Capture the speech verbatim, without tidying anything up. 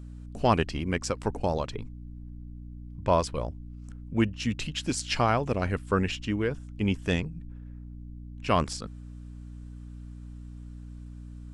Quantity makes up for quality. Boswell. Would you teach this child that I have furnished you with anything? Johnson.